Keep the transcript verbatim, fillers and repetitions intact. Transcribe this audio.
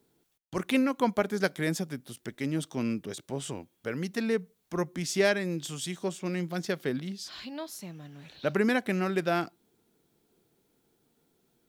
¿Por qué no compartes la crianza de tus pequeños con tu esposo? Permítele propiciar en sus hijos una infancia feliz. Ay, no sé, Manuel. La primera que no le da